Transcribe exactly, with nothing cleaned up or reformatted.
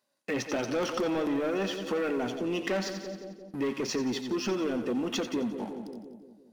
Estas dos comodidades fueron las únicas de que se dispuso durante mucho tiempo.